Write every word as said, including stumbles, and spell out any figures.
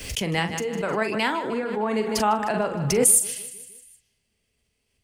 connected. But right now we are going to talk about dis